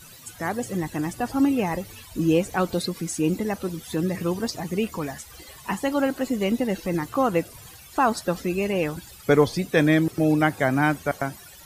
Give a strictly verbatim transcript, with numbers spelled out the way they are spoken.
estables en la canasta familiar y es autosuficiente en la producción de rubros agrícolas, aseguró el presidente de FENACODE, Fausto Figuereo. Pero sí tenemos una canasta